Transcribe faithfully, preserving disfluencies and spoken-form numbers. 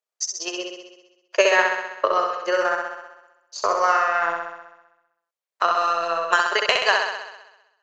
Masjid, kayak, eee, menjelang sholat, eee, maghrib eh, enggak.